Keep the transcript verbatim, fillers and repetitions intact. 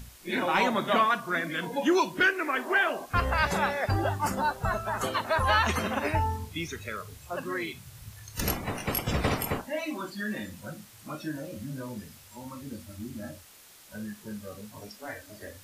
I am a god, Brandon. You will bend to my will! These are terrible. Agreed. Hey, what's your name? What? What's your name? You know me. Oh my goodness, have we met? I'm your twin brother. Oh, that's right. Okay.